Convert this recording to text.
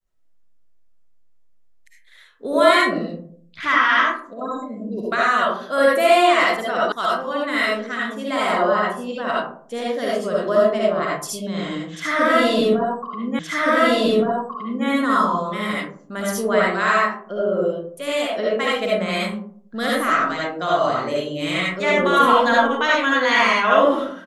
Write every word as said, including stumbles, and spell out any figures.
อ้วนค่ะอ้วนอยู่เปล่าเออเจ๊อ่ะจะแบบขอโทษนะครั้งที่แล้วอ่ะที่แบบเจ๊เคยชวนอ้วนไปวัดใช่ไหมใช่พอดีว่าพอดีว่าแม่น้องอ่ะมาชวนว่าเออเจ๊เอ้ยไปกันไหมเมื่อสามวันก่อนอะไรอย่างเงี้ยเอออย่าบอเจ๊กนะว่าไปมาแล้ว